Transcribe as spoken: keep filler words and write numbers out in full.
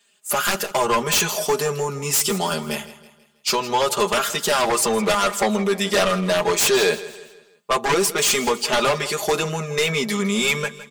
فقط آرامش خودمون نیست که مهمه، چون ما تا وقتی که حواسمون به حرفامون به دیگران نباشه و باعث بشیم با کلامی که خودمون نمیدونیم